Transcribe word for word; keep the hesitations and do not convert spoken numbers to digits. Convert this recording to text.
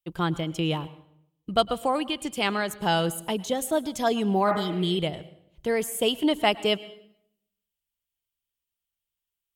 content to you. But before we get to Tamara's post, I'd just love to tell you more about Native. They're a safe and effective